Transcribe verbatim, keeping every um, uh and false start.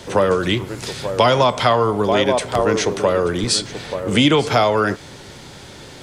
priority, bylaw power related to provincial priorities, veto power and